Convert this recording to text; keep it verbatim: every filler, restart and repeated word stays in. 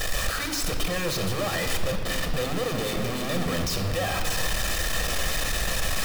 increase the cares of life, but they mitigate the remembrance of death.